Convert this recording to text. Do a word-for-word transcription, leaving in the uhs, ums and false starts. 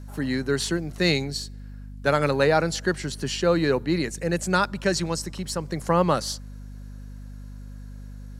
for you. There's certain things that I'm going to lay out in scriptures to show you obedience. And it's not because he wants to keep something from us.